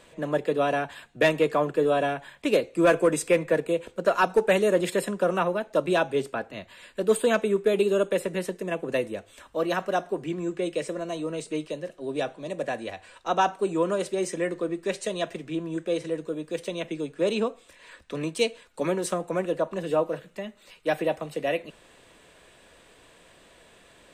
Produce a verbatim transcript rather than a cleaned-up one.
Number के द्वारा, bank account के द्वारा, ठीक है, क्यूआर कोड स्कैन करके, मतलब आपको पहले रजिस्ट्रेशन करना होगा तभी आप भेज पाते हैं। तो दोस्तों यहाँ पे यूपीआई आईडी के द्वारा पैसे भेज सकते हैं, मैंने आपको बता दिया। और यहाँ पर आपको भीम यूपीआई कैसे बनाना योनो एसबीआई के अंदर, वो भी आपको मैंने बता दिया है। अब आपको योनो एसबीआई से रिलेटेड कोई भी क्वेश्चन या फिर भीम यूपीआई से रिलेटेड कोई भी क्वेश्चन या फिर कोई क्वेरी हो तो नीचे कमेंट कमेंट करके अपने सुझाव कर सकते हैं, या फिर आप हमसे डायरेक्ट